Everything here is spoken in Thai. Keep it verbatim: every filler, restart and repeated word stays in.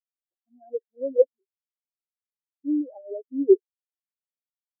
ทำงานกับเขาแล้วที่อะไรแล้วที่